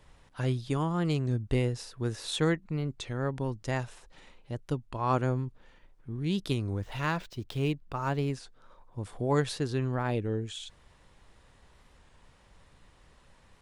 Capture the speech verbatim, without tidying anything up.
A yawning abyss with certain and terrible death at the bottom, reeking with half-decayed bodies of horses and riders.